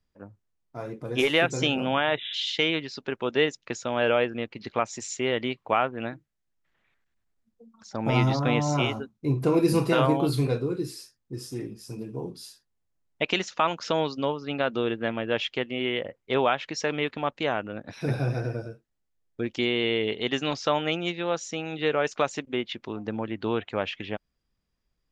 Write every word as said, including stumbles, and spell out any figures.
Aí E parece ele é super assim, não legal. é cheio de superpoderes, porque são heróis meio que de classe C ali, quase, né? São meio Ah, desconhecidos. então eles não têm a ver com Então, os Vingadores? Esses Thunderbolts? é que eles falam que são os novos Vingadores, né? Mas acho que ele, eu acho que isso é meio que uma piada, né? Porque eles não são nem nível assim de heróis classe B, tipo Demolidor, que eu acho que já.